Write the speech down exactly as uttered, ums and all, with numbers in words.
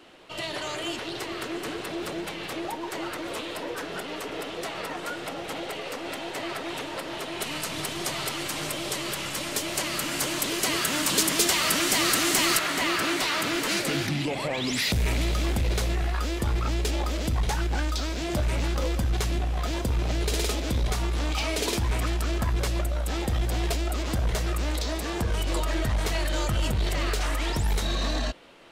The Harlem Shake.